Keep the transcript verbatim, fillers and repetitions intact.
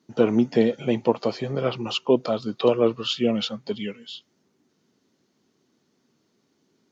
Permite la importación de las mascotas de todas las versiones anteriores.